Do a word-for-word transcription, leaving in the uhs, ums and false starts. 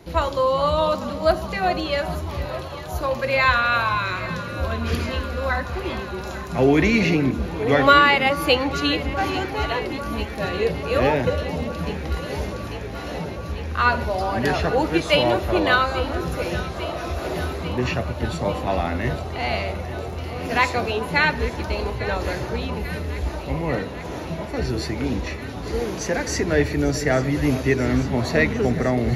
Falou duas teorias sobre a origem do arco-íris. A origem do arco-íris? Uma era científica e outra era física. Eu, eu é. acredito. Agora, o que tem no falar. final eu não sei. Vou deixar pro pessoal falar, né? É. Será que alguém sabe o que tem no final do arco-íris? Amor, vamos fazer o seguinte. Hum. Será que se nós financiar a vida inteira, nós não consegue comprar um...